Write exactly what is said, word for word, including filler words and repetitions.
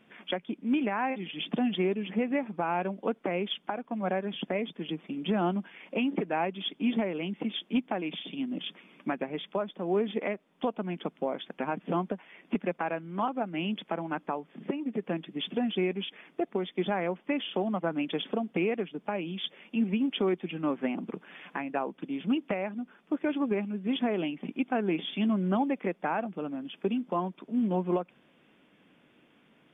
já que milhares de estrangeiros reservaram hotéis para comemorar as festas de fim de ano em cidades israelenses e palestinas. Mas a resposta hoje é totalmente oposta. A Terra Santa se prepara novamente para um Natal sem visitantes estrangeiros, depois que Israel fechou novamente as fronteiras do país em vinte e oito de novembro. Ainda há o turismo interno, porque os governos israelense e palestino não decretaram, pelo menos por enquanto, um novo lockdown.